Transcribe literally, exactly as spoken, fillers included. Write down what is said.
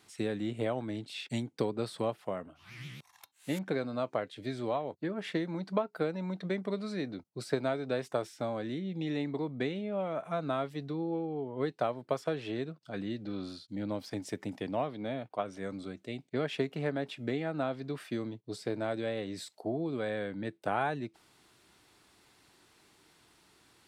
ser ali realmente em toda a sua forma. Entrando na parte visual, eu achei muito bacana e muito bem produzido. O cenário da estação ali me lembrou bem a, a nave do Oitavo Passageiro, ali dos mil novecentos e setenta e nove, né? Quase anos oitenta. Eu achei que remete bem à nave do filme. O cenário é escuro, é metálico.